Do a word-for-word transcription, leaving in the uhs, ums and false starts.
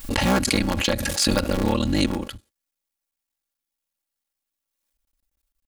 parent game object so that they're all enabled.